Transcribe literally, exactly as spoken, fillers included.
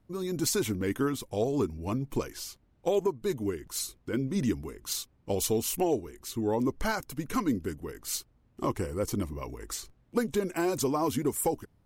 million decision makers all in one place. All the big wigs, then medium wigs. Also small wigs who are on the path to becoming big wigs. Okay, that's enough about wigs. LinkedIn Ads allows you to focus.